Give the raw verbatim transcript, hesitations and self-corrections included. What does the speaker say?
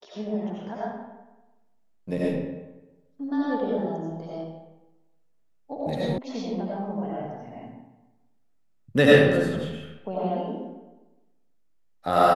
기분이 안 좋다? 네, 콧물이 나는데, 어? 네, 혹시 정답 한번 말해주세요. 네, 말씀하십시오. 고양이? 아,